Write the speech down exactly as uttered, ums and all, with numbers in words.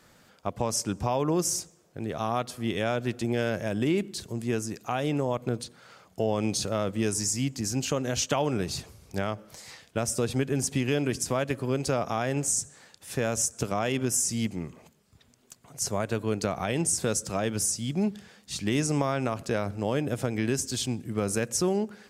Apostel Paulus, in die Art, wie er die Dinge erlebt und wie er sie einordnet und äh, wie er sie sieht, die sind schon erstaunlich. Ja. Lasst euch mit inspirieren durch zweiter Korinther eins, Vers drei bis sieben. zweiter Korinther eins, Vers drei bis sieben. Ich lese mal nach der neuen evangelistischen Übersetzung.